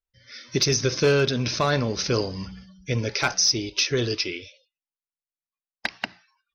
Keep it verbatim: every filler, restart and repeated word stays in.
It is the third and final film in the Qatsi trilogy.